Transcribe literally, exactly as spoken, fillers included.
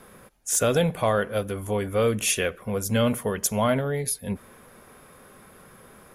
Southern part of the voivodeship was known for its wineries and